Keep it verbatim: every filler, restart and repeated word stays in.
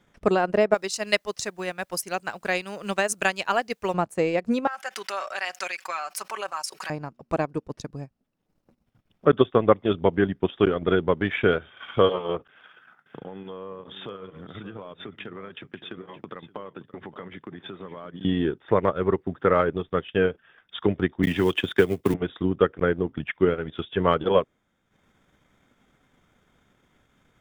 Podle Andreje Babiše nepotřebujeme posílat na Ukrajinu nové zbraně, ale diplomacii. Jak vnímáte tuto rétoriku a co podle vás Ukrajina opravdu potřebuje? Je to standardně zbabělý postoj Andreje Babiše. On se hrdě hlásil k červené čepici Donalda Trumpa, teď v okamžiku, kdy se zavádí cla na Evropu, která jednoznačně zkomplikují život českému průmyslu, tak najednou kličkuje a neví, co s tím má dělat.